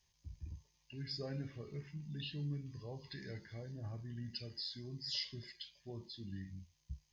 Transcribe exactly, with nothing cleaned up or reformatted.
Durch seine Veröffentlichungen brauchte er keine Habilitationsschrift vorzulegen.